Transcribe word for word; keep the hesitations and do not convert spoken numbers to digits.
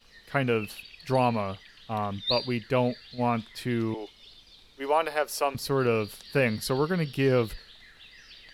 kind of drama, um, but we don't want to, we want to have some sort of thing. So we're going to give